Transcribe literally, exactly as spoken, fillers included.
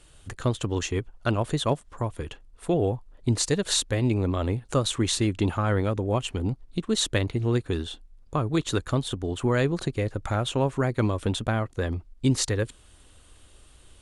The constableship, an office of profit, for, instead of spending the money thus received in hiring other watchmen, it was spent in liquors, by which the constables were able to get a parcel of ragamuffins about them, instead of